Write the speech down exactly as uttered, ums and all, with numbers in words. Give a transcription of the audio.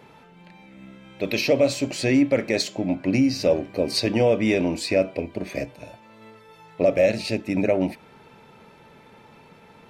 Tot això va succeir perquè es complís el que el Senyor havia anunciat pel profeta. La Verge tindrà un fill.